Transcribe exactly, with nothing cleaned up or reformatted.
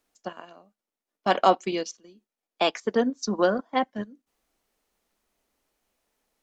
style. But obviously, accidents will happen.